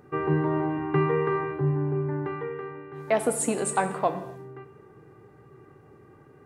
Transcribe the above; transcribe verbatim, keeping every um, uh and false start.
Erstes Ziel ist Ankommen.